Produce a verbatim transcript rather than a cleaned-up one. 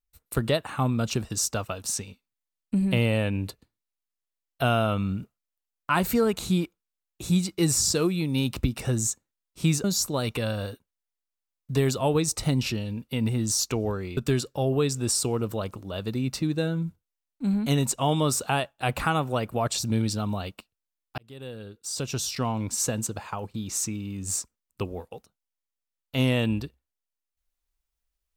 forget how much of his stuff I've seen. Mm-hmm. And um, I feel like he he is so unique because he's almost like a, there's always tension in his story, but there's always this sort of like levity to them. Mm-hmm. And it's almost, I, I kind of like watch his movies and I'm like, I get a such a strong sense of how he sees the world. And